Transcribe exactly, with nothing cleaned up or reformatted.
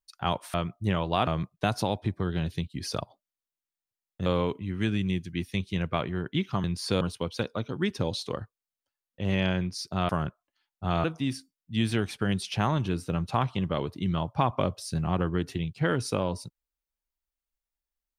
out from, you know, a lot of them, that's all people are going to think you sell. So you really need to be thinking about your e-commerce website like a retail store. And uh, front, uh, a lot of these user experience challenges that I'm talking about with email pop-ups and auto-rotating carousels